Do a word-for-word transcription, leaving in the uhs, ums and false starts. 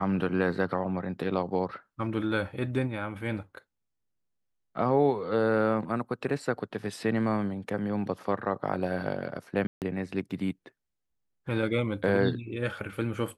الحمد لله. ازيك يا عمر؟ انت ايه الاخبار؟ الحمد لله. ايه الدنيا يا عم، فينك؟ اهو. آه انا كنت لسه كنت في السينما من كام يوم بتفرج على افلام اللي نزلت جديد. ايه ده جامد. طب قول آه لي ايه اخر فيلم شفته؟